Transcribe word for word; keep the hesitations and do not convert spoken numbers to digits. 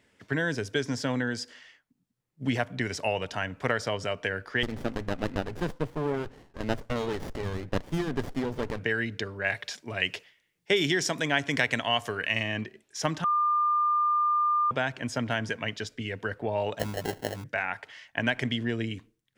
entrepreneurs, as business owners, we have to do this all the time, put ourselves out there, creating something that might not exist before, and that's always scary. But here, this feels like a very direct, like, hey, here's something I think I can offer, and sometimes back, and sometimes it might just be a brick wall and then back, and that can be really